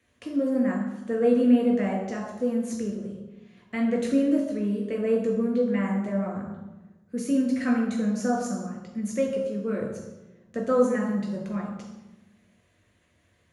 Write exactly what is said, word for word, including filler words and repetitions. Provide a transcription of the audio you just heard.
Well enough, the lady made a bed deftly and speedily, and between the three they laid the wounded man thereon, who seemed coming to himself somewhat, and spake a few words, but those nothing to the point.